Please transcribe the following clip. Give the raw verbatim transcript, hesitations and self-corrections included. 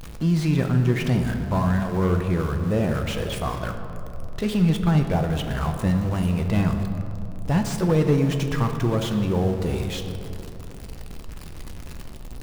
Easy to understand, barring a word here and there, says Father, taking his pipe out of his mouth and laying it down. That's the way they used to talk to us in the old days.